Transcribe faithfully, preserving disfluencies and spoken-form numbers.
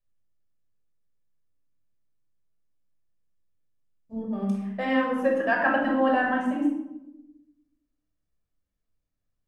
Uhum. É, você t- acaba tendo um olhar mais sensível.